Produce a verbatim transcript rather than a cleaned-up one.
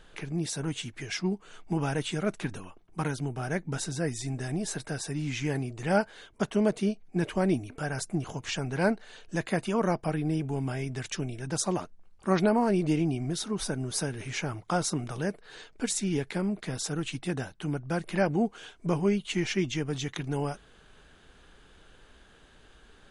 کردنی سەرۆکی پێشوو موبارەکی ڕەت کردەوە. بەڕێز موبارەک بە سزای زیندانی سەرتاسەری ژیانی درا بە تۆمەتی نەتوانینی پاراستنی خۆپیشاندران لە کاتی ئەو ڕاپەڕینەی بۆ مایەی دەرچوونی لە دەسەڵات. ڕۆژنامەوانی دێرینی میسر و سەرنووسەر هیشام قاسم دەڵێت پرسی یەکەم کە سەرۆکی تێدا تومەتبار کرابوو بەهۆی کێشەی جێبەجێکردنەوە